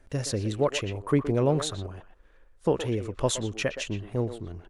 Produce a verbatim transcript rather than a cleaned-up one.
Dare say he's watching or creeping along somewhere, thought he of a possible Chechen hillsman.